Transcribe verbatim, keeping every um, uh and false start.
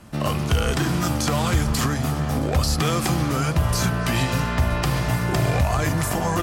I'm dead in the diary, was never meant to be. Waiting for